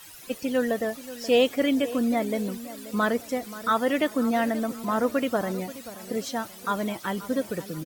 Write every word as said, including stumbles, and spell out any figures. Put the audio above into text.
ുള്ളത് ശേഖറിന്റെ കുഞ്ഞല്ലെന്നും മറിച്ച് അവരുടെ കുഞ്ഞാണെന്നും മറുപടി പറഞ്ഞ് തൃഷ അവനെ അത്ഭുതപ്പെടുത്തുന്നു.